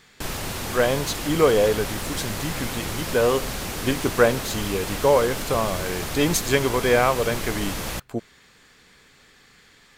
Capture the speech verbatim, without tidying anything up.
brands illoyale, de er fuldstændig ligegyldige, ligeglade, hvilket brand de, de går efter. Det eneste, de tænker på, det er, hvordan kan vi